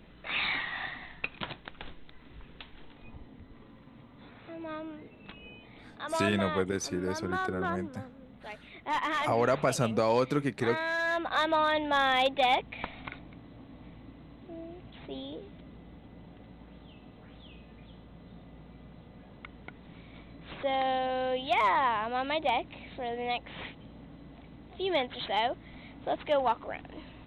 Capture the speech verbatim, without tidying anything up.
Sí, no puedes decir eso literalmente. Ahora pasando a otro que creo... Um, I'm on my deck. Sí. So, yeah, I'm on my deck for the next few minutes or so. So let's go walk around.